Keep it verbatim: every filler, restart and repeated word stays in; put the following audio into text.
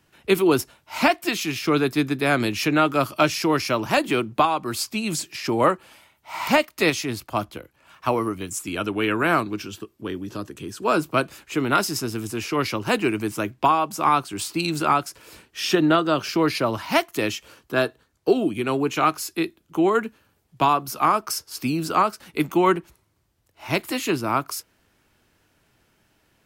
If it was Hetish's shore that did the damage, Shenagach Ashor Shal Hedjot, Bob or Steve's shore, Hektish is potter. However, if it's the other way around, which was the way we thought the case was, but Shimon Asi says if it's a shor shel hedjot, if it's like Bob's ox or Steve's ox, shenagach shor shel hektish, that, oh, you know which ox it gored? Bob's ox, Steve's ox, it gored Hektish's ox.